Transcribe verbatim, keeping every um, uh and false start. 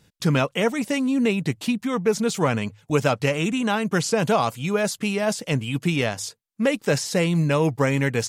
to mail everything you need to keep your business running with up to eighty-nine percent off U S P S and U P S. Make the same no-brainer decision